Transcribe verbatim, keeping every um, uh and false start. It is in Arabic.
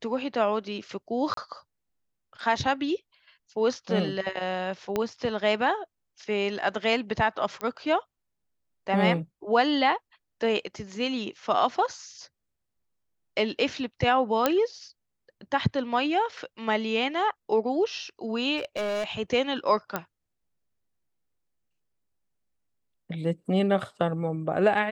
تروحي تقعدي في كوخ خشبي في وسط امم ال- في وسط الغابة في الأدغال بتاعت أفريقيا، تمام، امم ولا ت- تنزلي في قفص القفل بتاعه بايظ تحت المية ف- مليانة قروش وحيتان الأوركا. الاتنين اخطر من بعض. لا